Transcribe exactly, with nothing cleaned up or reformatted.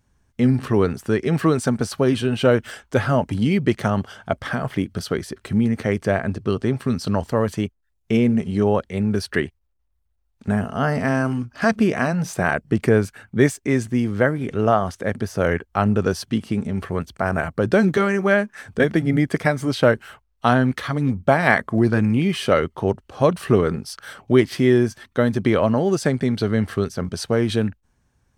Influence, the Influence and Persuasion Show, to help you become a powerfully persuasive communicator and to build influence and authority in your industry. Now, I am happy and sad because this is the very last episode under the Speaking Influence banner. But don't go anywhere. Don't think you need to cancel the show. I'm coming back with a new show called Podfluence, which is going to be on all the same themes of influence and persuasion,